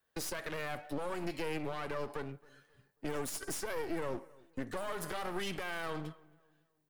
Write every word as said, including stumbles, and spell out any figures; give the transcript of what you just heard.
the second half, blowing the game wide open. You know, say, you know, your guards got a rebound.